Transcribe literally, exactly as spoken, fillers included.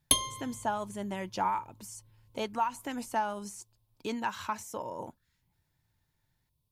themselves in their jobs. They'd lost themselves in the hustle.